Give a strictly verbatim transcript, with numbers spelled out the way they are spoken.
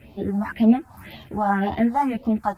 المحكمة، وأن لا يكون قد